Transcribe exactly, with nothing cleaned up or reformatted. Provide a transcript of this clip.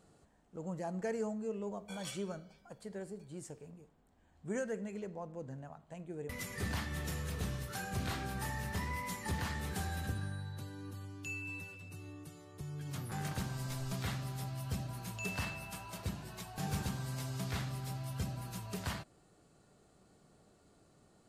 लोगों को जानकारी होंगी और लोग अपना जीवन अच्छी तरह से जी सकेंगे। वीडियो देखने के लिए बहुत बहुत धन्यवाद। Thank you very much.